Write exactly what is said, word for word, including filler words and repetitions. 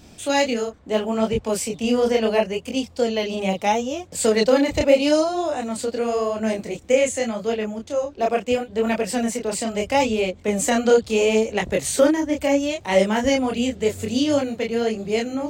usuarios de algunos dispositivos del Hogar de Cristo en la línea calle. Sobre todo en este periodo a nosotros nos entristece, nos duele mucho la partida de una persona en situación de calle, pensando que las personas de calle, además de morir de frío en periodo de invierno,